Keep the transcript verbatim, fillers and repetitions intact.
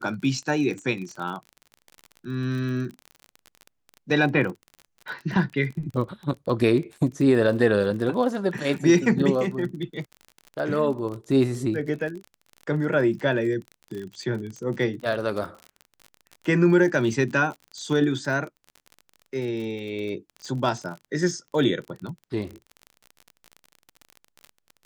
campista y defensa. Mm, delantero. Nada que- O- Ok, sí, delantero, delantero. ¿Cómo va a ser defensa Bien, este tío, bien, pues? bien. Está loco. Sí, sí, sí. ¿Qué tal? Cambio radical ahí de, de opciones. Ok. Ya, verdad acá. ¿Qué número de camiseta suele usar eh, Tsubasa? Ese es Oliver, pues, ¿no? Sí.